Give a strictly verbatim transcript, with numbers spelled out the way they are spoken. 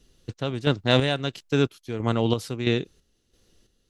E, tabii canım. Ya veya nakitte de tutuyorum. Hani olası bir